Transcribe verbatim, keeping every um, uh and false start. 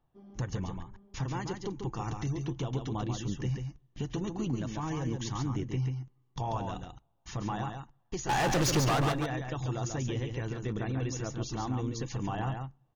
तर्जमा फरमाया, जब तुम पुकारते हो तो क्या वो तुम्हारी सुनते हैं या तुम्हें कोई नफा या नुकसान देते हैं? क़ाला फरमाया, इस आयत और इसके बाद वाली आयत का खुलासा यह है कि हजरत इब्राहीम अलैहिस्सलाम ने उनसे फरमाया